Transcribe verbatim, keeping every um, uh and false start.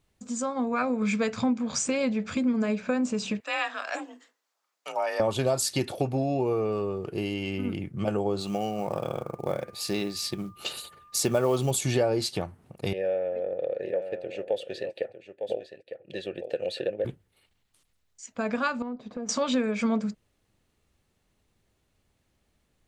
se disant: «Waouh, je vais être remboursé du prix de mon iPhone, c'est super». Ouais, en général, ce qui est trop beau euh, Mmh. et malheureusement, euh, ouais, c'est c'est c'est malheureusement sujet à risque. Et, Oui. euh, et en fait, je pense que c'est le cas. Bon, désolé de t'annoncer la nouvelle. C'est pas grave, hein, de toute façon, je je m'en doute.